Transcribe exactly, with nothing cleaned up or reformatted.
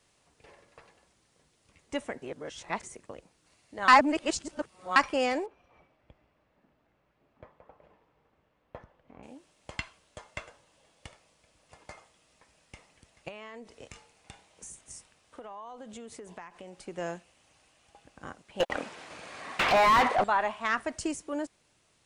differently, drastically. Now, I'm going to walk in. Okay. And put all the juices back into the uh, pan. Add about a half a teaspoon of